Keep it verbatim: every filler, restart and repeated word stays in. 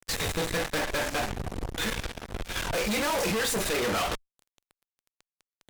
You know, here's the thing about